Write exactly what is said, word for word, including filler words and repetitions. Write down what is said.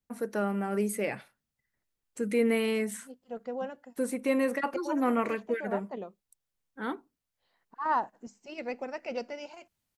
Fue toda una odisea. ¿Tú tienes, Y pero qué bueno que, tú sí tienes qué gatos o bueno no? que No pudiste recuerdo. llevártelo. ¿Ah? Ah, sí, recuerda que yo te dije